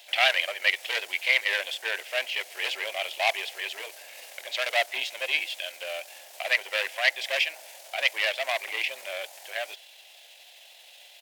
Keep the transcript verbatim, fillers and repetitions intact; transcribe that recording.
Timing, let me make it clear that we came here in the spirit of friendship for Israel, not as lobbyists for Israel, a concern about peace in the Mideast. And uh, I think it was a very frank discussion. I think we have some obligation uh, to have this.